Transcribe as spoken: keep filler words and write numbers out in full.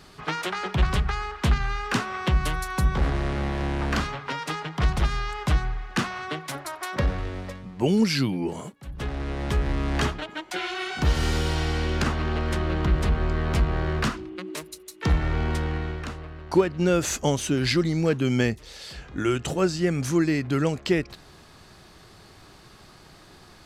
Bonjour. Quoi de neuf en ce joli mois de mai? Le troisième volet de l'enquête